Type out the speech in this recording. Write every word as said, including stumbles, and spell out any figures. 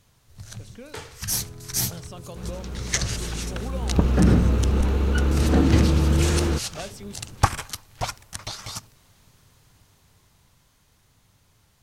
Parce que un cinquante bornes c'est un roulant. Ah si oui.